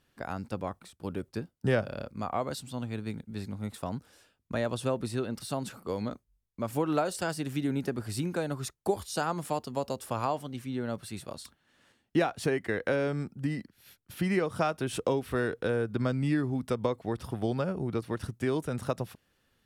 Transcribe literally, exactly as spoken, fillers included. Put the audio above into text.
aan tabaksproducten. Ja. Uh, maar arbeidsomstandigheden wist ik nog niks van. Maar jij was wel op iets heel interessants gekomen. Maar voor de luisteraars die de video niet hebben gezien, kan je nog eens kort samenvatten wat dat verhaal van die video nou precies was? Ja, zeker. Um, die video gaat dus over uh, de manier hoe tabak wordt gewonnen, hoe dat wordt geteeld. En het gaat dan